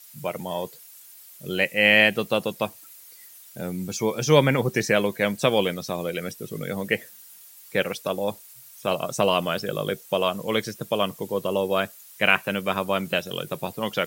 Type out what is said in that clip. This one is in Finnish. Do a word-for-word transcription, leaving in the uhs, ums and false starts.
varmaan oot le- ee, tota, tota, Su- Suomen uutisia lukea, mutta Savonlinnassa oli ilmeisesti osunut johonkin kerrostaloon sal- salaamaan ja siellä oli palannut. Oliko se sitten palannut koko talo vai kärähtänyt vähän vai mitä siellä oli tapahtunut? Onko sä